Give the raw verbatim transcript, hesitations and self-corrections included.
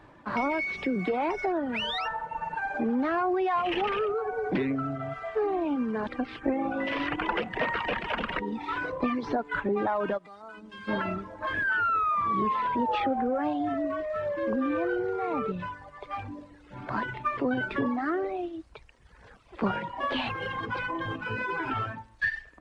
Hearts together. Now we are one. I'm not afraid. If there's a cloud above, if it should rain, we'll let it. But for tonight, forget it.